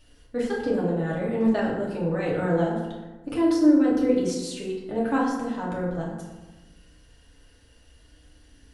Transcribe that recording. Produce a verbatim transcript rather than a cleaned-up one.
Reflecting on the matter, and without looking right or left, the counselor went through East Street and across the Haber Platz.